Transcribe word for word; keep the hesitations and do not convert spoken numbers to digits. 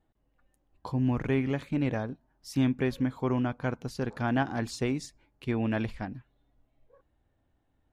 Como regla general, siempre es mejor una carta cercana al seis que una lejana.